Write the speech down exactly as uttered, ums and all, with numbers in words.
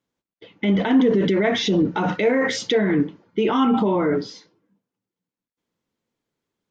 and under the direction of Eric Stern, The Encores!